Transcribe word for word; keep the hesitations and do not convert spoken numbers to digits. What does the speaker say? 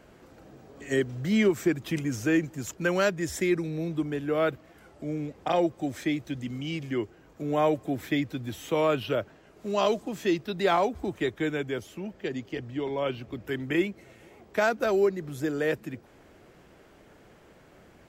é, biofertilizantes. Não há de ser um mundo melhor um álcool feito de milho, um álcool feito de soja, um álcool feito de álcool, que é cana-de-açúcar e que é biológico também. Cada ônibus elétrico